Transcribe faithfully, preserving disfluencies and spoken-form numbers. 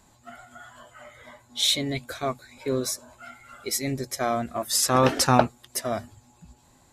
Shinnecock Hills is in the Town of Southampton.